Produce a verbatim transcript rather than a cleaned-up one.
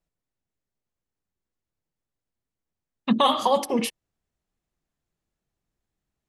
好土